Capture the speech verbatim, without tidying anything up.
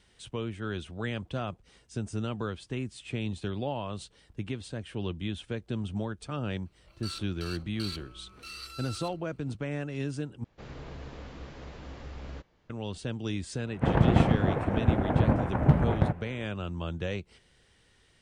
Exposure is ramped up since a number of states changed their laws to give sexual abuse victims more time to sue their abusers. An assault weapons ban isn't. General Assembly's Senate Judiciary Committee rejected the proposed ban on Monday.